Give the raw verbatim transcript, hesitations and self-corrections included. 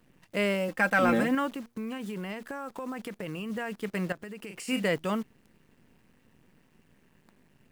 Ε, καταλαβαίνω ναι. ότι μια γυναίκα ακόμα και πενήντα και πενήντα πέντε και εξήντα ετών